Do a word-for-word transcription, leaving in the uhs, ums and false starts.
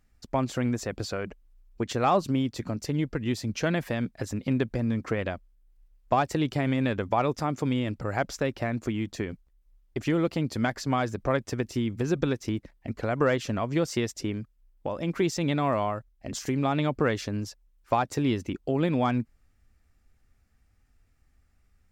sponsoring this episode, which allows me to continue producing Churn F M as an independent creator. Vitally came in at a vital time for me, and perhaps they can for you too. If you're looking to maximize the productivity, visibility, and collaboration of your C S team while increasing N R R and streamlining operations, Vitally is the all-in-one